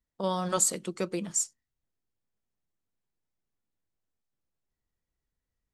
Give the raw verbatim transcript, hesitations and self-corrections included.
O no sé, ¿tú qué opinas?